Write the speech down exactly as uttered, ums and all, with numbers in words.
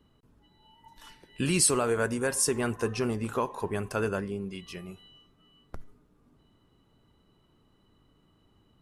L'isola aveva diverse piantagioni di cocco piantate dagli indigeni.